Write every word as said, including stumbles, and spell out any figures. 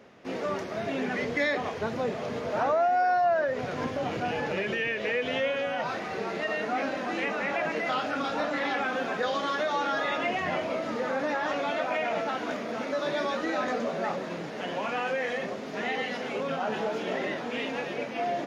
ले लिए ले लिए और आ रहे हैं।